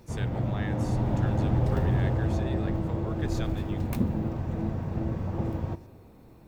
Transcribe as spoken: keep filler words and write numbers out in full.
set with Lance in terms of improving accuracy. Like if a work is something you